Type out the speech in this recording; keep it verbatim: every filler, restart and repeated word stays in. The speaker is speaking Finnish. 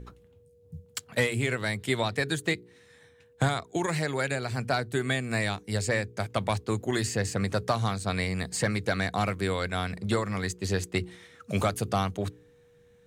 ei hirveän kivaa. Tietysti äh, urheilu edellähän täytyy mennä ja, ja se, että tapahtuu kulisseissa mitä tahansa, niin se mitä me arvioidaan journalistisesti, kun katsotaan puht-